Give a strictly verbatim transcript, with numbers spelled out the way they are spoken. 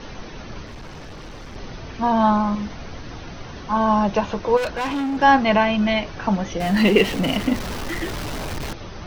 ああ、ああ、じゃあそこら辺が狙い目かもしれないですね。